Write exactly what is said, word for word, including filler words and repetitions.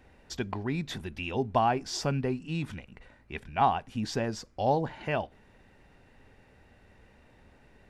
agree to the deal by Sunday evening. If not, he says all hell